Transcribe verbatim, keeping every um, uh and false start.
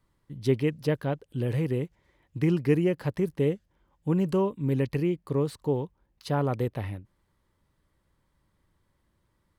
ᱡᱮᱜᱮᱫ ᱡᱟᱠᱟᱛ ᱞᱟᱹᱲᱦᱟᱹᱭ ᱨᱮ ᱫᱤᱞᱜᱟᱹᱨᱤᱭᱟᱹ ᱠᱷᱟᱹᱛᱤᱨᱛᱮ ᱩᱱᱤ ᱫᱚ ᱢᱤᱞᱤᱴᱟᱨᱤ ᱠᱨᱚᱥ ᱠᱚ ᱪᱟᱞ ᱟᱫᱮ ᱛᱟᱦᱮᱸᱫ ᱾